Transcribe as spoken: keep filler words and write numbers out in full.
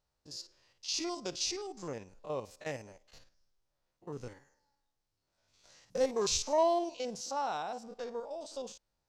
the children of Anak were there. They were strong in size, but they were also